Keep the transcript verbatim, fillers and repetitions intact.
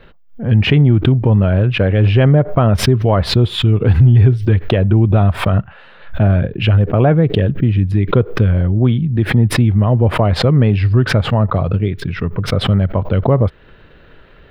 une chaîne YouTube pour Noël. J'aurais jamais pensé voir ça sur une liste de cadeaux d'enfants. Euh, j'en ai parlé avec elle, puis j'ai dit, écoute, euh, oui, définitivement, on va faire ça, mais je veux que ça soit encadré. Tu sais, je veux pas que ça soit n'importe quoi, parce que